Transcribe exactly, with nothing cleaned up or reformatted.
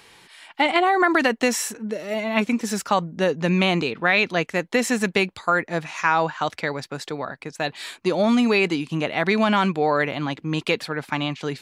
And, and I remember that this, and I think this is called the the mandate, right? Like that this is a big part of how healthcare was supposed to work, is that the only way that you can get everyone on board and like make it sort of financially